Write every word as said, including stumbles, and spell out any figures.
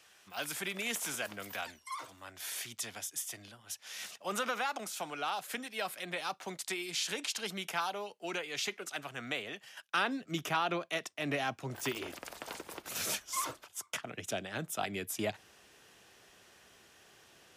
Also für die nächste Sendung dann. Oh Mann, Fiete, was ist denn los? Unser Bewerbungsformular findet ihr auf n d r punkt d e schrägstrich mikado oder ihr schickt uns einfach eine Mail an mikado at n d r punkt d e. Das kann doch nicht dein Ernst sein jetzt hier.